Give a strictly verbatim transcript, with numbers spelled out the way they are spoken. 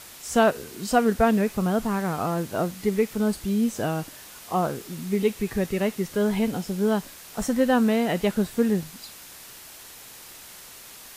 så, så vil børnene jo ikke få madpakker, og, og det vil ikke få noget at spise, og, og vil ikke blive kørt det rigtige sted hen, og så videre. Og så det der med, at jeg kunne selvfølgelig